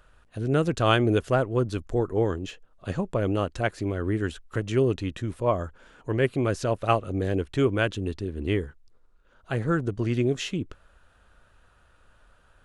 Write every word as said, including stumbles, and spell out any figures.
At another time, in the flat woods of Port Orange, I hope I am not taxing my reader's credulity too far, or making myself out a man of too imaginative an ear, I heard the bleating of sheep.